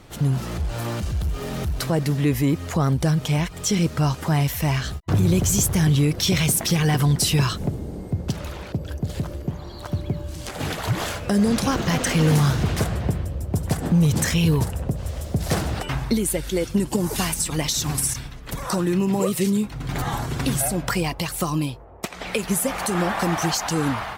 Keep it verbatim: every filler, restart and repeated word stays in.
w w w point dunkerque tiret port point f r. Il existe un lieu qui respire l'aventure. Un endroit pas très loin, mais très haut. Les athlètes ne comptent pas sur la chance. Quand le moment est venu, ils sont prêts à performer. Exactement comme Bridgestone.